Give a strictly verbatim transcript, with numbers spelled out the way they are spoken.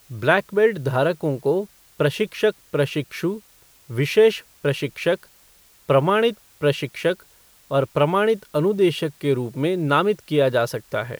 Black belt धारकों को प्रशिक्षक प्रशिक्षु, विशेष प्रशिक्षक, प्रमाणित प्रशिक्षक और प्रमाणित अनुदेशक के रूप में नामित किया जा सकता है।